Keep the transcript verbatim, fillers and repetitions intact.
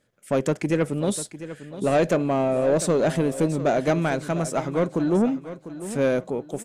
فايتات كتيرة في النص لغاية اما وصلوا لاخر الفيلم بقى جمع الخمس احجار كلهم في